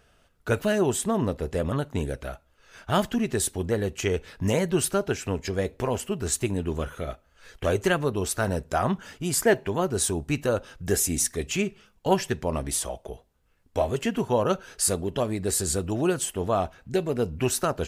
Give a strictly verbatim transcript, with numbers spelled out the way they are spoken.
Каква е основната тема на книгата? Авторите споделят, че не е достатъчно човек просто да стигне до върха. Той трябва да остане там и след това да се опита да се изкачи още по-нависоко. Повечето хора са готови да се задоволят с това да бъдат достатъчно